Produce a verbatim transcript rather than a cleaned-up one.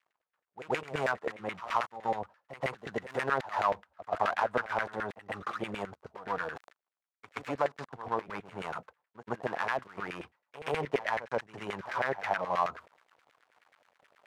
Waking Up is made possible thanks to the generous help of our advertisers and premium supporters. If you'd like to support Waking Up, listen ad-free, and get access to the entire catalog,